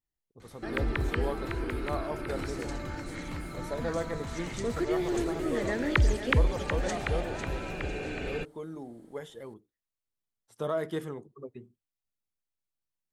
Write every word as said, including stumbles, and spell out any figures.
وتصديات الاسبوع كانت كلها افضل منهم. بس ساعتها بقى كان الجيم تشيفز اللي راح مصلحه برضه عشان خاطر الدوري الدوري كله وحش قوي. انت رايك ايه في المقارنه دي؟